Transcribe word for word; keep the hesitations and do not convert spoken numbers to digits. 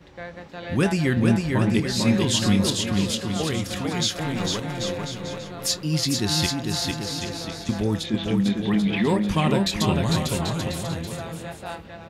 Whether you're whether you're on a single screen or a three screen, it's easy to see to see to see. Boards to boards brings your products to life.